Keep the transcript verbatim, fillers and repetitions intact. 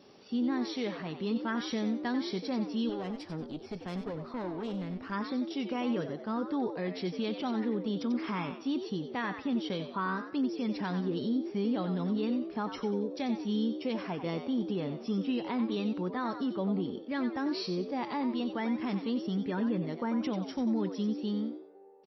希纳市海边发生，当时战机完成一次翻滚后未能爬升至该有的高度，而直接撞入地中海，激起大片水花，并现场也因此有浓烟飘出。战机坠海的地点仅距岸边不到一公里，让当时在岸边观看飞行表演的观众触目惊心。